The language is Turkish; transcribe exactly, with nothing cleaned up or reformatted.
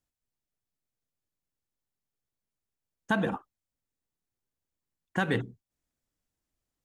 Tabii, tabii.